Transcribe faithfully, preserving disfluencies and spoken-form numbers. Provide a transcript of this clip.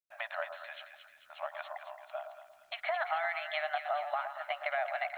made the right decision. That's where I guess we'll go with that. You've kind of already given us a lot to think about when it